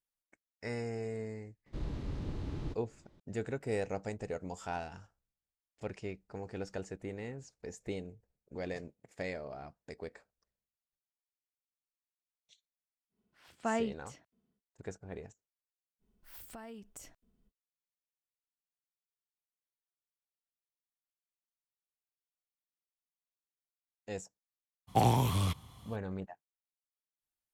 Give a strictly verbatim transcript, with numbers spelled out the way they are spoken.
Eh, uf, yo creo que ropa interior mojada, porque como que los calcetines, pues, tin, huelen feo a pecueca. Sí, ¿no? Fight. ¿Tú qué escogerías? Fight. Eso. Bueno, mira.